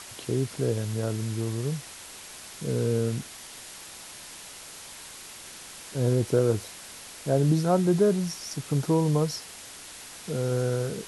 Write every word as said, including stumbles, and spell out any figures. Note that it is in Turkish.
keyifle hem yardımcı olurum. Ee, evet evet. Yani biz hallederiz, sıkıntı olmaz. Ee,